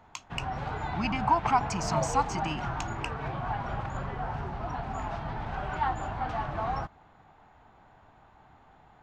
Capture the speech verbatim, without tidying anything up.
We dey go practice on Saturday.